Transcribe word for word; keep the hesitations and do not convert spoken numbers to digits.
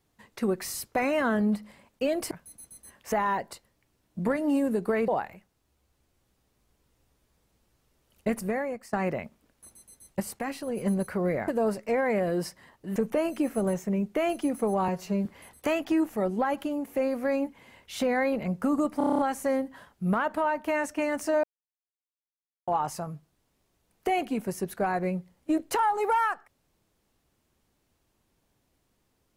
to expand into that bring you the great joy. It's very exciting, especially in the career. Those areas. So thank you for listening. Thank you for watching. Thank you for liking, favoring, sharing, and Google Plusing my podcast, Cancer. Awesome. Thank you for subscribing. You totally rock!